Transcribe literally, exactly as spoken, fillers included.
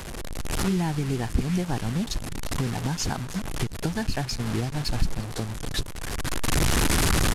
y la delegación de varones fue la más amplia de todas las enviadas hasta entonces.